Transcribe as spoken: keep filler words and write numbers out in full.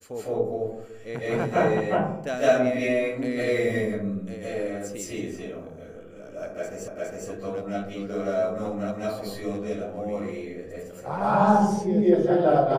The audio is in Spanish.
foco. Este, también, eh, eh, sí, sí, sí, la que se toma una píldora, una, una, una poción del amor y... Ah, sí, esa es la...